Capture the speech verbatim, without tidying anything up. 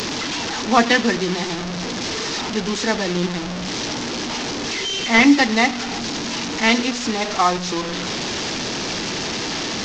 Water भर देना है, जो दूसरा बैलून है, and the neck and it's neck also.